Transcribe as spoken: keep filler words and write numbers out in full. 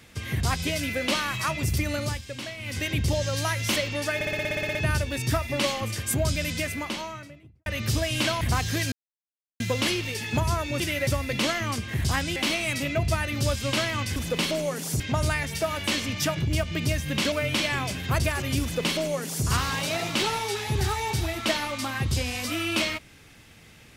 I can't even lie, I was feeling like the man. Then he pulled a lightsaber right out of his coveralls, swung it against my arm and he got it clean off. I couldn't believe it, my arm was hit on the ground. I need a hand and nobody was around. Use the force, my last thoughts is he choked me up against the way out. I gotta use the force. I am going home without my candy.